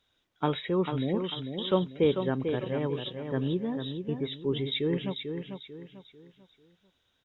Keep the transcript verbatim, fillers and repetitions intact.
Els seus murs són fets amb carreus de mides i disposició irregular.